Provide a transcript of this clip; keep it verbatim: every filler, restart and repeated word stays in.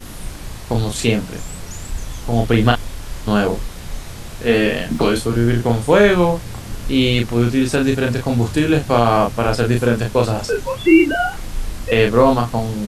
como siempre, como primario nuevo. Eh, puede sobrevivir con fuego y puede utilizar diferentes combustibles pa, para hacer diferentes cosas, hacer cocina, eh, bromas con